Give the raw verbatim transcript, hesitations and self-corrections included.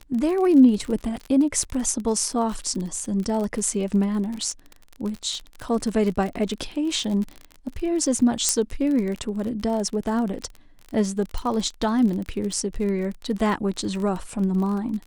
There we meet with that inexpressible softness and delicacy of manners, which, cultivated by education, appears as much superior to what it does without it, as the polished diamond appears superior to that which is rough from the mine.